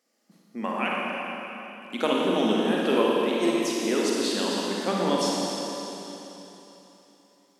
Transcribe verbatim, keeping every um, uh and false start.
Maar je kan het doen onderuit, terwijl het eigenlijk iets heel speciaals aan de gang was.